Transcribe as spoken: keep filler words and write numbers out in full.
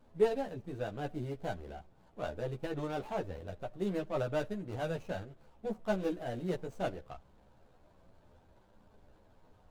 بأداء التزاماته كاملة، وذلك دون الحاجة إلى تقديم طلبات بهذا الشأن وفقا للآلية السابقة.